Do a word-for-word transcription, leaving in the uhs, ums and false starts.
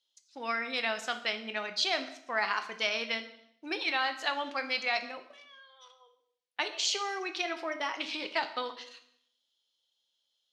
for, you know, something, you know, a gym for a half a day, then me, you know, it's at one point maybe I can go, well, are you sure we can't afford that? You know,